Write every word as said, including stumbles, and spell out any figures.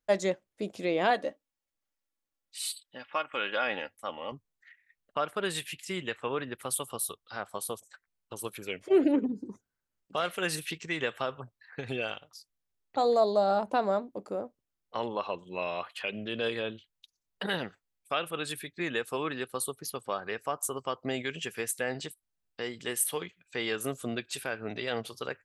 Acı, Fikriye hadi. Ya Farfaracı aynen tamam. Farfaracı Fikri ile favorili faso faso. Ha faso. Faso pizza. Farfaracı Fikri ile far... ya Allah Allah. Tamam oku. Allah Allah kendine gel. Farfaracı Fikri ile favorili faso fiso fahre. Fatsalı Fatma'yı görünce feslenci Feyle Soy Feyyaz'ın fındıkçı Ferhunde'yi anımsatarak